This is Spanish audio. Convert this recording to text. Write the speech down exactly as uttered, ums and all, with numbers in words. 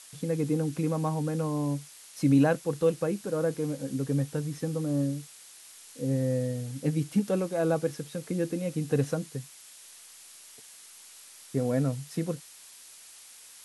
imagina que tiene un clima más o menos similar por todo el país, pero ahora que me- lo que me estás diciendo me, eh, es distinto a, lo que, a la percepción que yo tenía. Qué interesante. Qué bueno. Sí, porque